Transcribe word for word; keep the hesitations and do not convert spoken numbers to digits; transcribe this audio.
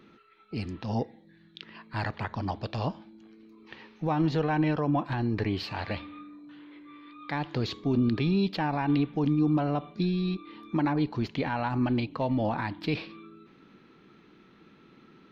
Entuk. Arep takon apa to? Wangsulane Rama Andri sareh. Kados pundi caranipun nyumelepi menawi Gusti Allah menika maha acih?